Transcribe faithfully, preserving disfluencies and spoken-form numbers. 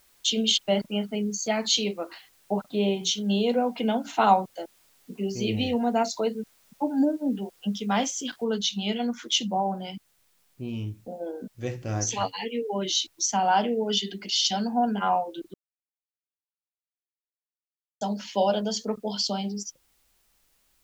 times tivessem essa iniciativa, porque dinheiro é o que não falta. Inclusive, Sim, uma das coisas do mundo em que mais circula dinheiro é no futebol, né? sim, O verdade. salário hoje, o salário hoje do Cristiano Ronaldo estão fora das proporções, assim.